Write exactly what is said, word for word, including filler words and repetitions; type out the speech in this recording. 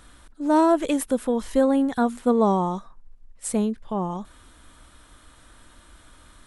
Love is the fulfilling of the law. Saint Paul.